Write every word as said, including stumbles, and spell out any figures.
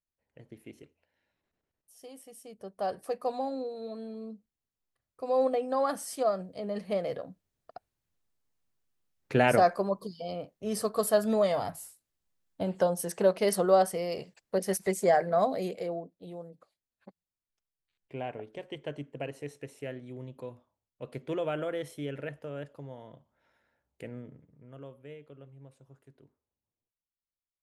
Es difícil. Sí, sí, sí, total. Fue como un, como una innovación en el género. O Claro, sea, como que hizo cosas nuevas. Entonces creo que eso lo hace pues especial, ¿no? Y, y un- y único. claro. ¿Y qué artista a ti te parece especial y único? O que tú lo valores y el resto es como que n- no lo ve con los mismos ojos que tú.